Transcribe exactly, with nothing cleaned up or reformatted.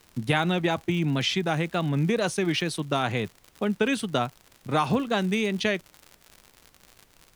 ज्ञानव्यापी, मस्जिद आहे का मंदिर असे विषय सुद्धा आहेत. पण तरी सुद्धा राहुल गांधी यांच्या